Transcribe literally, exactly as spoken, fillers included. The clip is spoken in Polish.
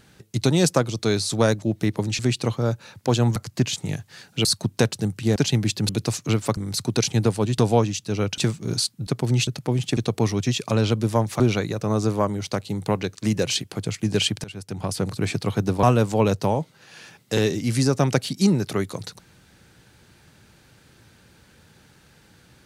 I to nie jest tak, że to jest złe, głupie i powinniśmy wyjść trochę poziom faktycznie, że skutecznym P R, faktycznie być tym, żeby, to, żeby skutecznie dowodzić, dowodzić te rzeczy. To powinniście, to powinniście wy to porzucić, ale żeby wam wyżej, ja to nazywam już takim project leadership, chociaż leadership też jest tym hasłem, które się trochę dewoluje, ale wolę to yy, i widzę tam taki inny trójkąt.